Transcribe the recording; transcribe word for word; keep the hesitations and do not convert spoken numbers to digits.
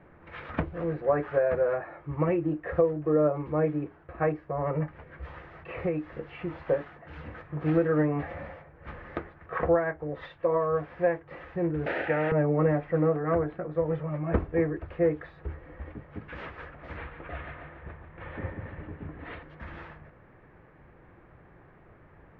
I always like that uh, Mighty Cobra, Mighty Python cake that shoots that glittering crackle star effect into the sky one after another. I always, that was always one of my favorite cakes.